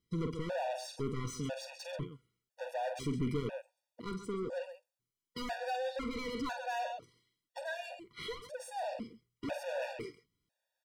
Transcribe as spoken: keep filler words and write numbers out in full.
in the playoffs with our C F C too. The vibe should be good. Absolutely. And that was what we were talking about. And I have to say, that's right.